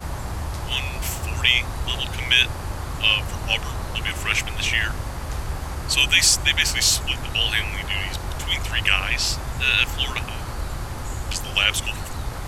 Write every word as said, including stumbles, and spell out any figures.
one forty level commit uh, for Auburn. He'll be a freshman this year. So they they basically split the ball handling duties between three guys uh, at Florida, just the lab school.